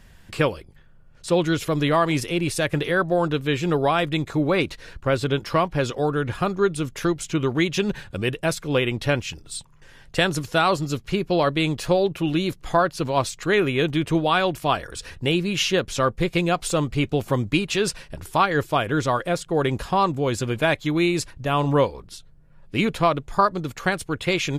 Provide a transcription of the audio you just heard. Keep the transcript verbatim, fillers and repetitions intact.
killing. Soldiers from the Army's eighty-second Airborne Division arrived in Kuwait. President Trump has ordered hundreds of troops to the region amid escalating tensions. Tens of thousands of people are being told to leave parts of Australia due to wildfires. Navy ships are picking up some people from beaches, and firefighters are escorting convoys of evacuees down roads. The Utah Department of Transportation